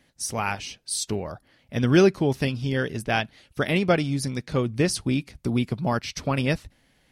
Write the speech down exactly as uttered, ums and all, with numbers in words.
slash store. And the really cool thing here is that for anybody using the code this week, the week of March twentieth,